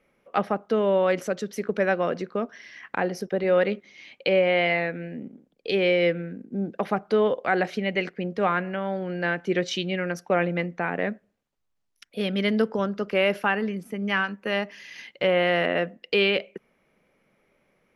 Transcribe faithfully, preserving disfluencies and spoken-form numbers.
Ho fatto il socio psicopedagogico alle superiori, ehm, ehm, mhmm, ho fatto alla fine del quinto anno un tirocinio in una scuola alimentare e mi rendo conto che fare l'insegnante, ehm, e